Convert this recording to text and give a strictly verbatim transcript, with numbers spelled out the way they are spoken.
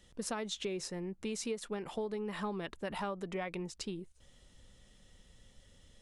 Besides Jason, Theseus went holding the helmet that held the dragon's teeth.